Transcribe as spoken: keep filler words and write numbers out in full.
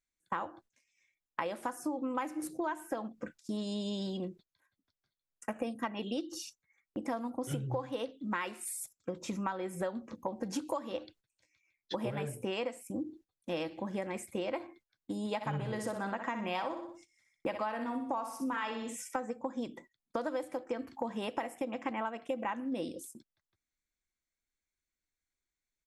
tal. Aí eu faço mais musculação, porque eu tenho canelite, então eu não consigo uhum. correr mais. Eu tive uma lesão por conta de correr. Correr é. na esteira, assim. É, corria na esteira e acabei uhum. lesionando a canela. E agora não posso mais fazer corrida. Toda vez que eu tento correr, parece que a minha canela vai quebrar no meio, assim.